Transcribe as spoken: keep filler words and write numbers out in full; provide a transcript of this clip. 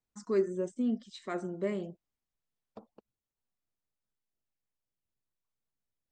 As coisas assim que te fazem bem?